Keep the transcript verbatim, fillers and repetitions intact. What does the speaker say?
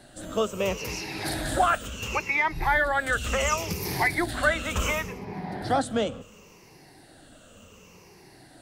Close the mantis. What? With the Empire on your tail? Are you crazy, kid? Trust me.